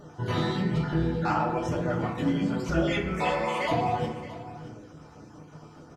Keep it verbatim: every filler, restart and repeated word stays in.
I was a